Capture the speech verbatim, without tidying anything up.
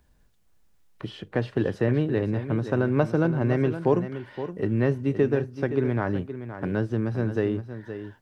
كش- كشف الاسامي، لان احنا مثلا مثلا هنعمل فورم الناس دي تقدر تسجل من عليه. هننزل مثلا زي